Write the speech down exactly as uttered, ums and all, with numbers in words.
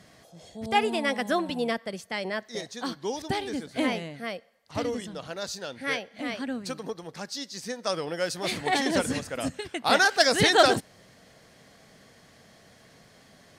ふたりでなんかゾンビになったりしたいなって。いやちょっとどうでもいいですよ。はいはい。ハロウィンの話なんて、ちょっともっとも立ち位置センターでお願いしますってもう注意されてますから、あなたがセンター